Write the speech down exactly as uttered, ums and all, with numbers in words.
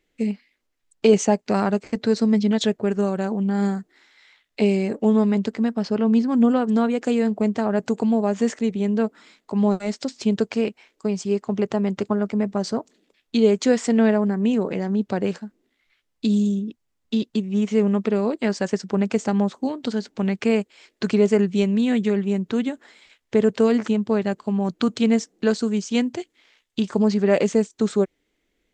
Eh, Exacto, ahora que tú eso mencionas, recuerdo ahora una, eh, un momento que me pasó lo mismo, no lo no había caído en cuenta, ahora tú como vas describiendo como esto, siento que coincide completamente con lo que me pasó, y de hecho ese no era un amigo, era mi pareja. Y, y, y dice uno, pero oye, o sea, se supone que estamos juntos, se supone que tú quieres el bien mío, yo el bien tuyo, pero todo el tiempo era como tú tienes lo suficiente y como si fuera, esa es tu suerte.